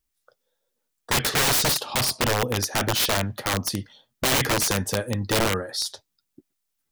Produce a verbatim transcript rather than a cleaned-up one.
The closest hospital is Habersham County Medical Center in Demarest.